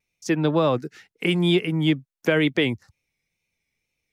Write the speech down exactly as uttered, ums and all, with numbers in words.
in the world, in your, in your very being.